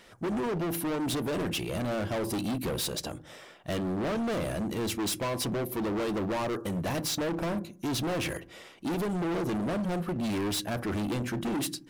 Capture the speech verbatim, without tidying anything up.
renewable forms of energy, and a healthy ecosystem. And one man is responsible for the way the water in that snowpack is measured, even more than one hundred years after he introduced